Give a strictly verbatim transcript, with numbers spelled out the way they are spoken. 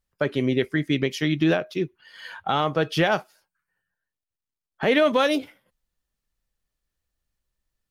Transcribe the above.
Viking Media free feed. Make sure you do that too. Um, but Jeff, how you doing, buddy?